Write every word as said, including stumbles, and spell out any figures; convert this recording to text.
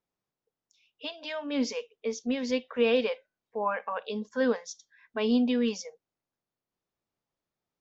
Hindu music is music created for or influenced by Hinduism.